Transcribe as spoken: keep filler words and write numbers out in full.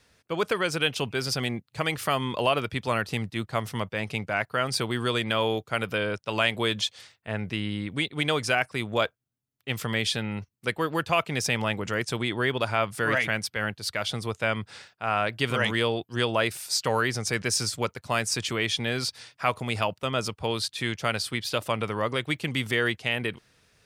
But with the residential business, I mean, coming from a lot of the people on our team do come from a banking background. So we really know kind of the the language and the we, we know exactly what information, like we're we're talking the same language, right? So we we're able to have very right. transparent discussions with them, uh, give them right. real real life stories and say, this is what the client's situation is. How can we help them, as opposed to trying to sweep stuff under the rug? Like we can be very candid.